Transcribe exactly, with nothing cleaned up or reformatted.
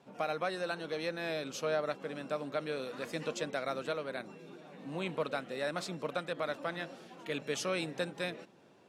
Para el Valle del año que viene el P S O E habrá experimentado un cambio de ciento ochenta grados, ya lo verán. Muy importante y además importante para España que el P S O E intente